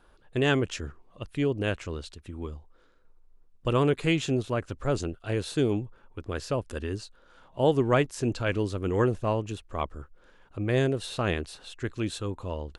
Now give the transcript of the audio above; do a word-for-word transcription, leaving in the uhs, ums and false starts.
an amateur, a field naturalist, if you will. But on occasions like the present, I assume, with myself that is, all the rights and titles of an ornithologist proper, a man of science strictly so called.